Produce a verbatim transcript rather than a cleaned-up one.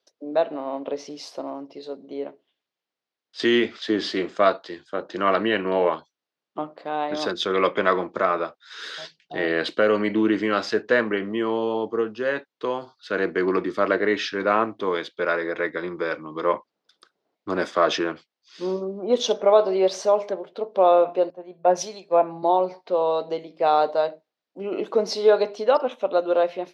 D'inverno non resistono, non ti so dire. Sì, sì, sì, infatti, infatti. No, la mia è nuova, Okay, nel o senso che l'ho appena comprata. okay. E spero mi duri fino a settembre. Il mio progetto sarebbe quello di farla crescere tanto e sperare che regga l'inverno, però non è facile. Mhmm, io ci ho provato diverse volte, purtroppo la pianta di basilico è molto delicata. Il il consiglio che ti do per farla durare fino a